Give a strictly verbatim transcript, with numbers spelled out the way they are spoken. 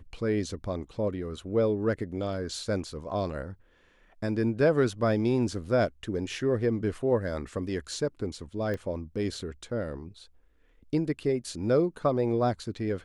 plays upon Claudio's well-recognized sense of honor, and endeavors by means of that to ensure him beforehand from the acceptance of life on baser terms, indicates no coming laxity of